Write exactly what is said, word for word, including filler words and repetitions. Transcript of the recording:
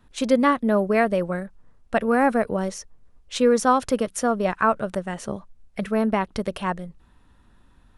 She did not know where they were, but wherever it was, she resolved to get Sylvia out of the vessel, and ran back to the cabin.